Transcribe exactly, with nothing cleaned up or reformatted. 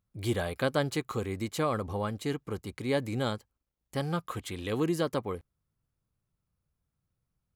गिरायकां तांचे खरेदीच्या अणभवांचेर प्रतिक्रिया दिनात तेन्ना खचिल्लेवरी जाता पळय.